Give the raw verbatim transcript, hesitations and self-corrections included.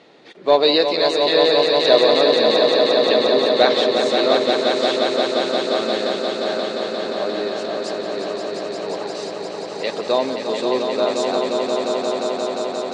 واقعیت این است که جوانان امروز بخش زیادی اقدام بزرگ و